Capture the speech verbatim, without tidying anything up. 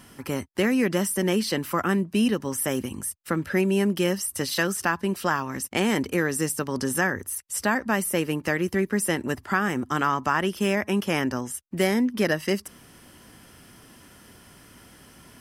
They're your destination for unbeatable savings. From premium gifts to show-stopping flowers and irresistible desserts. Start by saving thirty-three percent with Prime on all body care and candles. Then get a fifty